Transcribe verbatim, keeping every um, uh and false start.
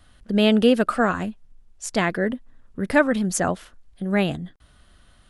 The man gave a cry, staggered, recovered himself, and ran.